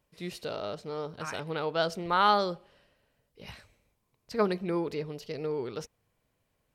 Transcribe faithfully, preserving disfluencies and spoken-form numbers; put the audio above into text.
dyster og sådan noget. Altså, Ej. hun har jo været sådan meget, ja, så kan hun ikke nå det, hun skal nå, eller